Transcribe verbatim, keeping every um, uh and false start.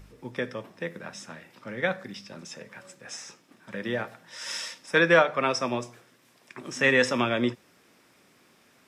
受け取ってください。これがクリスチャン生活です。ハレルヤ。それではこの朝も聖霊様が